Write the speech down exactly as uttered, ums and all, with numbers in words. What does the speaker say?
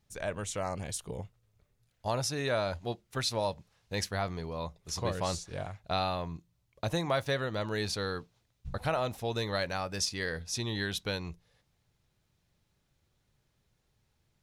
at Mercer Island High School? Honestly, uh, well, first of all, thanks for having me, Will. This will be fun. Yeah. Um, I think my favorite memories are are kind of unfolding right now this year. Senior year's been